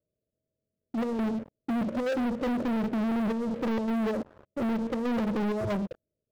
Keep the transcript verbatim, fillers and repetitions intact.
Now, you told me something of the universe and the sign of the world.